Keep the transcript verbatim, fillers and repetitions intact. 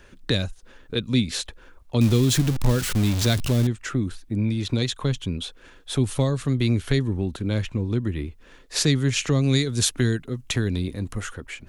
death, at least, on those who depart from the exact line of truth in these nice questions, so far from being favorable to national liberty, savors strongly of the spirit of tyranny and proscription.